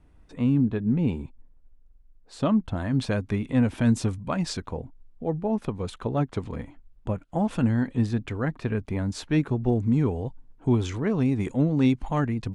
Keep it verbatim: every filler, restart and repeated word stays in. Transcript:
aimed at me, sometimes at the inoffensive bicycle, or both of us collectively. But oftener is it directed at the unspeakable mule, who is really the only party to